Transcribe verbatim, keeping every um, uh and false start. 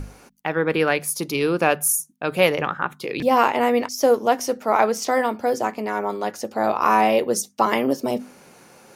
everybody likes to do, that's okay. They don't have to. Yeah. And I mean, so Lexapro, I was started on Prozac and now I'm on Lexapro. I was fine with my